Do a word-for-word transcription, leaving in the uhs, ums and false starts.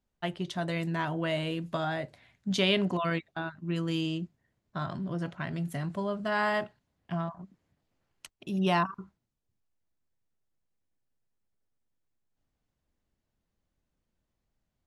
like each other in that way, but Jay and Gloria really um, was a prime example of that. Um, yeah,